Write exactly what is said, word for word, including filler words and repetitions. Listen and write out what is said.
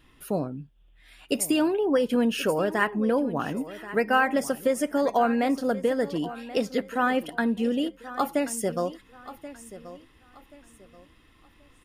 form. It's the only way to ensure that no one, regardless of physical or mental ability, is deprived unduly of their civil